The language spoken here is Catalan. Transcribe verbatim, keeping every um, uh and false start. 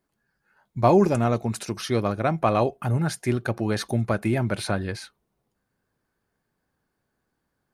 Va ordenar la construcció del gran palau en un estil que pogués competir amb Versalles.